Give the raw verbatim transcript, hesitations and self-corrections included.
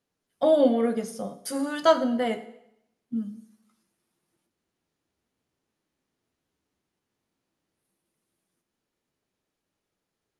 어 모르겠어. 둘 다 근데 음.